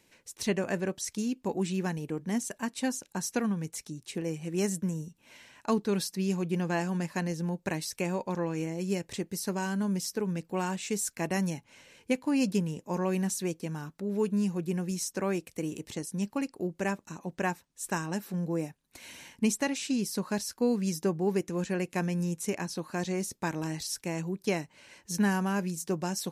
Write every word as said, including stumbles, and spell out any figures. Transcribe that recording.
Středoevropský, používaný dodnes, a čas astronomický, čili hvězdný. Autorství hodinového mechanismu pražského orloje je připisováno mistru Mikuláši z Kadaně. Jako jediný orloj na světě má původní hodinový stroj, který i přes několik úprav a oprav stále funguje. Nejstarší sochařskou výzdobu vytvořili kameníci a sochaři z Parléřské hutě. Známá výzdoba